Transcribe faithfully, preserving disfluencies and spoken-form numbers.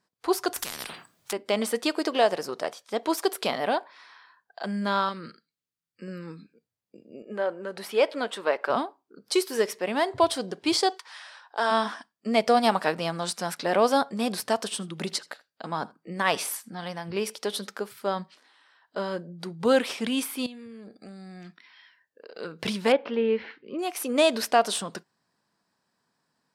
пускат скенера. Те, те не са тия, които гледат резултатите. Те пускат скенера на, на, на досието на човека, чисто за експеримент, почват да пишат а, не, то няма как да има множествена склероза, не е достатъчно добричък. Ама nice, нали, на английски точно такъв а, а, добър, хрисим, м- приветлив и някакси не е достатъчно